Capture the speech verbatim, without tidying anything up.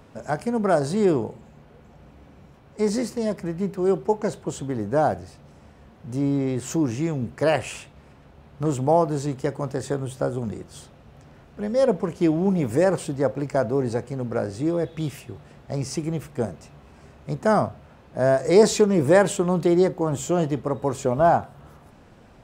Aqui no Brasil, existem, acredito eu, poucas possibilidades de surgir um crash nos moldes em que aconteceu nos Estados Unidos. Primeiro porque o universo de aplicadores aqui no Brasil é pífio, é insignificante. Então, esse universo não teria condições de proporcionar